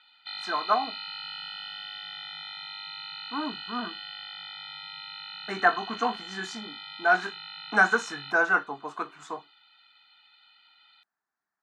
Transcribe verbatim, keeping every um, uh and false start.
C'est leur daron. Mmh, mmh. Et t'as beaucoup de gens qui disent aussi Nasdaq c'est le Dajjal, t'en penses quoi de tout ça?